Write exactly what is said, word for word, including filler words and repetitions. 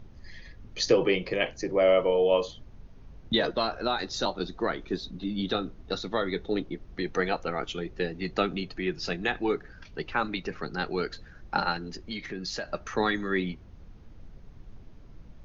still being connected wherever I was. Yeah, that that itself is great, because you don't. That's a very good point you, you bring up there. Actually, you don't need to be in the same network. They can be different networks, and you can set a primary